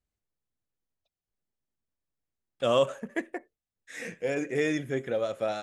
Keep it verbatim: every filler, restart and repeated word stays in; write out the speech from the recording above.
اه. هي هي دي الفكره بقى.